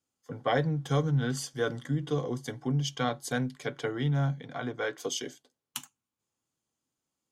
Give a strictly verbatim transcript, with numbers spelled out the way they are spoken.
Von beiden Terminals werden Güter aus dem Bundesstaat Saint Catharina in alle Welt verschifft.